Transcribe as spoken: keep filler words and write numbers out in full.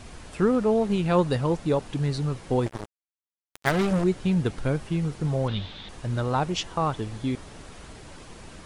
Through it all he held the healthy optimism of boyhood, carrying with him the perfume of the morning and the lavish heart of youth.